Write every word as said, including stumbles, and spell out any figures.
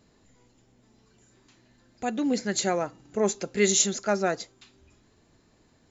подумай сначала просто прежде чем сказать